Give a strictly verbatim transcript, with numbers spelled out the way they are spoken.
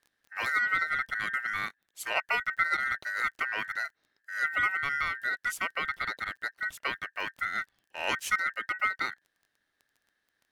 சாப்பாடு